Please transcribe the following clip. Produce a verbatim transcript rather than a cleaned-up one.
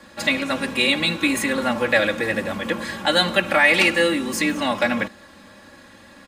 നമുക്ക് gaming P സികൾ നമുക്ക് develop ചെയ്തെടുക്കാൻ പറ്റും. അത് നമുക്ക് ട്രയൽ ചെയ്ത് യൂസ് ചെയ്ത് നോക്കാനും പറ്റും.